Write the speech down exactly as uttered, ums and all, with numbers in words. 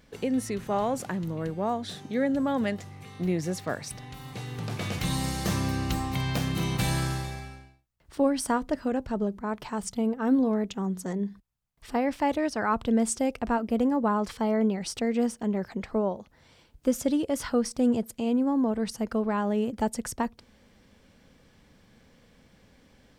In Sioux Falls, I'm Lori Walsh. You're in the moment. News is first. For South Dakota Public Broadcasting, I'm Laura Johnson. Firefighters are optimistic about getting a wildfire near Sturgis under control. The city is hosting its annual motorcycle rally that's expected